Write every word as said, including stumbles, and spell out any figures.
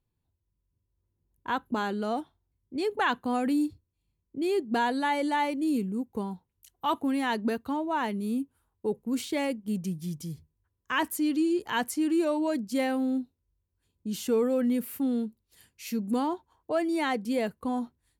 Àpàlọ́. Nígbà kan rí, ní ìgbà láéláé ní ìlú kan, ọkùnrin àgbẹ̀ kan wà ní òkúṣẹ́ gidigidi. Àti rí àti rí owó jẹun ìṣòro ni fún un, ṣùgbọ́n ó ní adìẹ kan